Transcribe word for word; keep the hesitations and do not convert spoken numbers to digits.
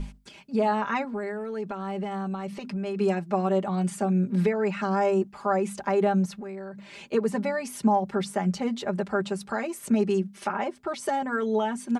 Yeah, I rarely buy them. I think maybe I've bought it on some very high priced items where it was a very small percentage of the purchase price, maybe five percent or less in the